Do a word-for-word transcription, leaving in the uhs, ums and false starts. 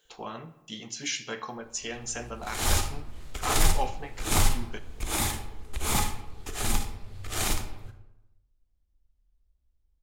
die inzwischen bei kommerziellen Sendern arbeiten, haben offenen Kanal.